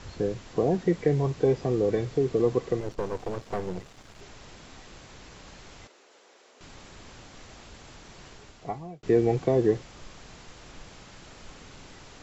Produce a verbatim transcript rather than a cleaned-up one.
Sí, puedo decir que Monte de San Lorenzo y solo porque me sonó como español. Ah, sí es Moncayo.